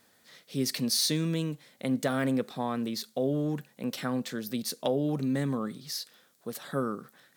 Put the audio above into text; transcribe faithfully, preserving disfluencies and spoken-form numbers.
He is consuming and dining upon these old encounters, these old memories with her